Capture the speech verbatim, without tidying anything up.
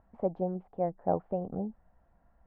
said Jimmy Scarecrow faintly.